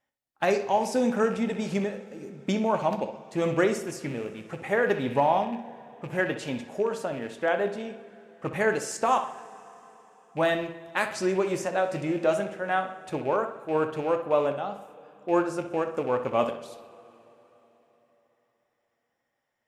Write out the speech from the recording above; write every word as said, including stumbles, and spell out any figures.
I also encourage you to be humi- be more humble, to embrace this humility. Prepare to be wrong, prepare to change course on your strategy, prepare to stop when actually what you set out to do doesn't turn out to work or to work well enough or to support the work of others.